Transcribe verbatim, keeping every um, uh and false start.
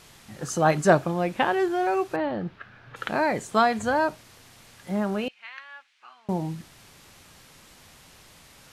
It slides up. I'm like, how does it open? Alright, slides up. And we have foam.